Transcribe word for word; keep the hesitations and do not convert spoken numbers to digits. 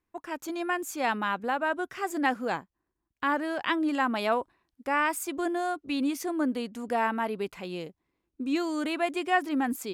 न' खाथिनि मानसिया माब्लाबाबो खाजोना होआ आरो आंनि लामायाव गासिबोनो बेनि सोमोन्दै दुगा मारिबाय थायो। बियो ओरैबायदि गाज्रि मानसि!